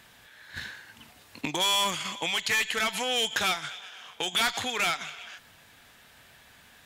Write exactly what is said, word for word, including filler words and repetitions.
ngo umukecuru avuka ugakura